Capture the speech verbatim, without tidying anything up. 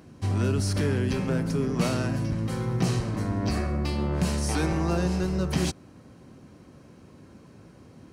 That'll scare you back to life. Send lightning up your